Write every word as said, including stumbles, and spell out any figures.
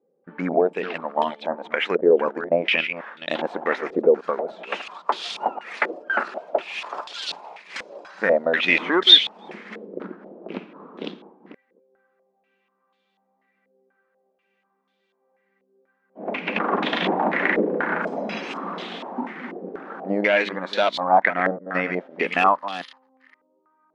be worth it in the long term, especially if you're a wealthy nation, and this of course lets you build boats. Okay, merge these troops. You guys are going to stop Moroccan Navy from getting out. Fine.